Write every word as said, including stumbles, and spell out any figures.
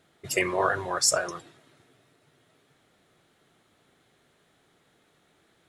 became more and more silent.